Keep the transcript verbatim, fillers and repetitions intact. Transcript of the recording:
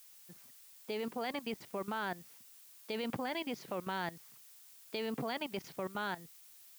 They've been planning this for months. They've been planning this for months. They've been planning this for months.